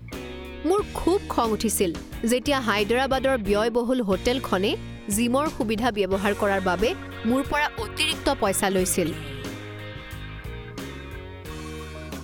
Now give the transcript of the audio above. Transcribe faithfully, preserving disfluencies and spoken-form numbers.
মোৰ খুব খং উঠিছিল যেতিয়া হায়দৰাবাদৰ ব্যয়বহুল হোটেলখনে জিমৰ সুবিধা ব্যৱহাৰ কৰাৰ বাবে মোৰ পৰা অতিৰিক্ত পইচা লৈছিল।